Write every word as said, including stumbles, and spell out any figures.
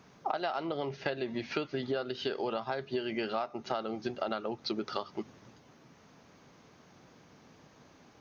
Alle anderen Fälle wie vierteljährliche oder halbjährige Ratenzahlungen sind analog zu betrachten.